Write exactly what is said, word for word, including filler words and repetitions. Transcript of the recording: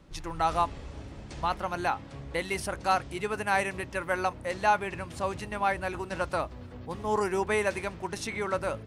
ിട്ടുണ്ടാകാം. മാത്രമല്ല, ഡൽഹി സർക്കാർ ഇരുപതിനായിരം ലിറ്റർ വെള്ളം എല്ലാ വീടിനും സൗജന്യമായി നൽകുന്നിടത്ത് മുന്നൂറ് രൂപയിലധികം കുടിശ്ശികയുള്ളത്